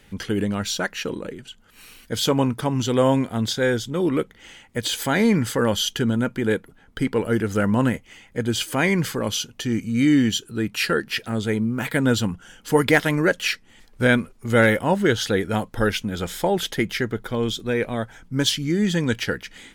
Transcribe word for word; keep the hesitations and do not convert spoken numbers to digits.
including our sexual lives. If someone comes along and says, no, look, it's fine for us to manipulate people out of their money. It is fine for us to use the church as a mechanism for getting rich. Then very obviously that person is a false teacher because they are misusing the church.